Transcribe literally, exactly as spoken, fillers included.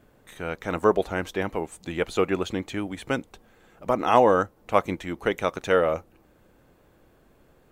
uh, kind of verbal timestamp of the episode you're listening to. We spent about an hour talking to Craig Calcaterra,